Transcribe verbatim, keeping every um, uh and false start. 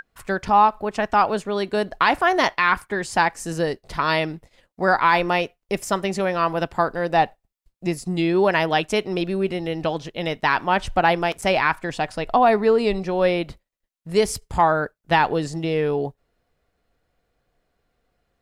after talk, which I thought was really good. I find that after sex is a time where I might, if something's going on with a partner that is new and I liked it, and maybe we didn't indulge in it that much, but I might say after sex, like, oh, I really enjoyed this part that was new.